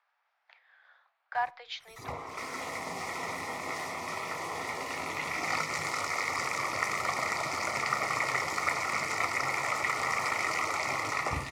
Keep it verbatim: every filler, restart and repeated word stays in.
Карточный домик.